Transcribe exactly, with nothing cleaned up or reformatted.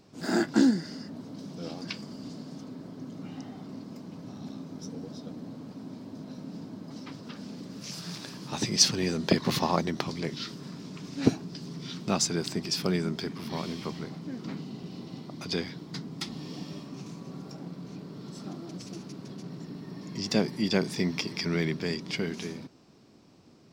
Ja. I think it's funnier than people farting in public. No, I said I think it's funnier than people farting in public. I do. You don't, you don't think it can really be true, do you?